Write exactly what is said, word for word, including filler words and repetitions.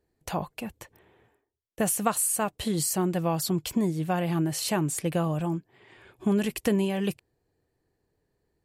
taket. Dess vassa pysande var som knivar i hennes känsliga öron. Hon ryckte ner lyck-